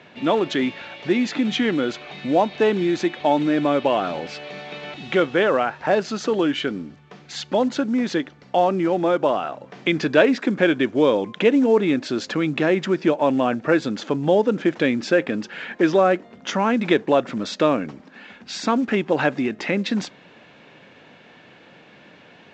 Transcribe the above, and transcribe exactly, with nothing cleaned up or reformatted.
Technology, these consumers want their music on their mobiles. Gavera has a solution. Sponsored music on your mobile. In today's competitive world, getting audiences to engage with your online presence for more than fifteen seconds is like trying to get blood from a stone. Some people have the attention